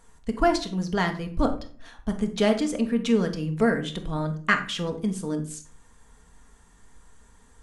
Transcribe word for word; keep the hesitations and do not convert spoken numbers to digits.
The question was blandly put, but the judge's incredulity verged upon actual insolence.